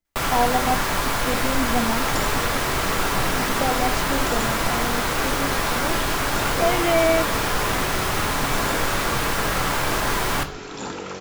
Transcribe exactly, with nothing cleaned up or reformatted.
Ağlamak istediğim zaman, güzelleştiğim zaman ağlamak istediğim zaman. Evet.